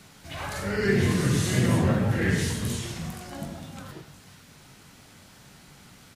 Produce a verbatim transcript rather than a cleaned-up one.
Eis o Senhor Cristo.